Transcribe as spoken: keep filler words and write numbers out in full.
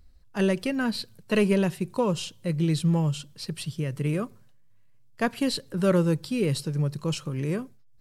αλλά και ένας τρεγελαφικός εγκλισμός σε ψυχιατρίο, κάποιες δωροδοκίες στο δημοτικό σχολείο